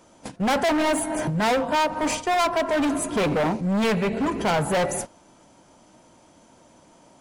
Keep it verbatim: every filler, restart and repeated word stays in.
Natomiast nauka Kościoła katolickiego nie wyklucza ze